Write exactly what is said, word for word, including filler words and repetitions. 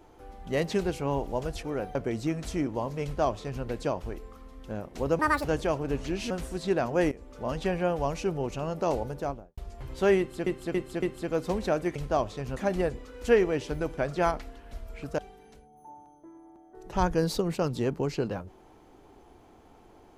年轻的时候，我们夫人在北京去王明道先生的教会，呃，我的妈妈是在教会的执事，夫妻两位，王先生、王师母常常到我们家来，所以这这这这个从小就听到先生看见这一位神的全家是在他跟宋尚杰博士两个。